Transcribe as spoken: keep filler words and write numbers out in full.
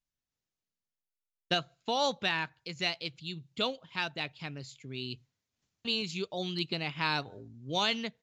The fallback is that if you don't have that chemistry, it means you're only going to have one